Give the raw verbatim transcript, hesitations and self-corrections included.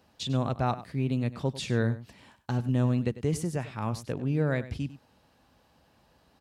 about creating a culture of knowing that this is a house that we are a people